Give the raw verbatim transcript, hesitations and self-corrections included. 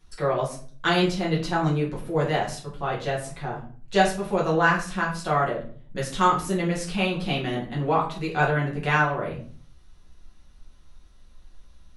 Girls, I intended telling you before this, replied Jessica. Just before the last half started, Miss Thompson and Miss Kane came in and walked to the other end of the gallery.